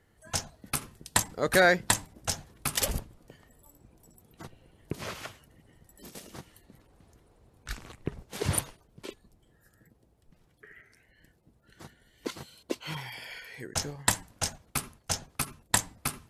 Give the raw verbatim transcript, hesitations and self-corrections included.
Okay. Here we go.